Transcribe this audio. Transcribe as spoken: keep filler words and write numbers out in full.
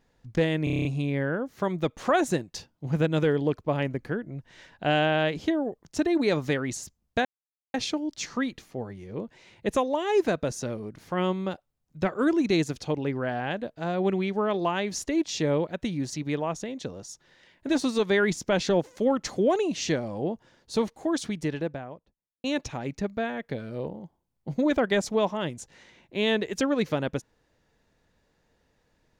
Benny here from the present with another look behind the curtain. Uh, here today we have a very special treat for you. It's a live episode from the early days of Totally Rad uh, when we were a live stage show at the U C B Los Angeles. And this was a very special four twenty show, so of course we did it about anti-tobacco with our guest Will Hines. And it's a really fun episode.